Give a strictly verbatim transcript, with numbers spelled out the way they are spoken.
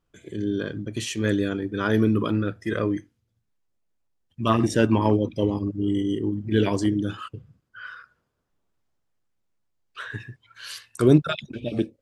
الباك الشمال يعني بنعاني منه بقالنا كتير قوي، بعد سيد معوض طبعا و- والجيل العظيم ده. طب انت